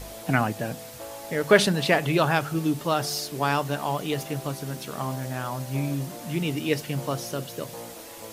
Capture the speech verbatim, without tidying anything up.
And I like that. Here, a question in the chat. Do y'all have Hulu Plus? Wild that all E S P N Plus events are on there now. Do you, do you need the E S P N Plus sub still?